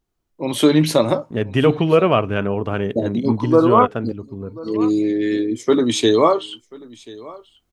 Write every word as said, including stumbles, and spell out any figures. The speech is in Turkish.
Onu söyleyeyim sana. Ya dil okulları vardı yani orada hani, Yani yani dil İngilizce okulları var. öğreten dil okulları. Ee, şöyle bir şey var.